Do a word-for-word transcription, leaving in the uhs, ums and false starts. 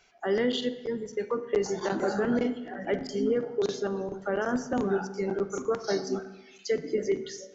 Alain Juppe yumvise ko Perezida Kagame agiye kuza mu Bufaransa mu ruzinduko rw'akazi (State Visit)